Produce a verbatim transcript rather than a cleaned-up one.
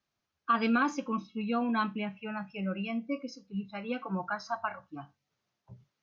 Además se construyó una ampliación hacia el oriente que se utilizaría como casa parroquial.